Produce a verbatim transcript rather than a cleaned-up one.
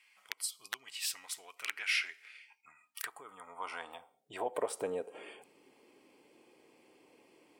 Вот вдумайтесь само слово «торгаши». Какое в нем уважение? Его просто нет.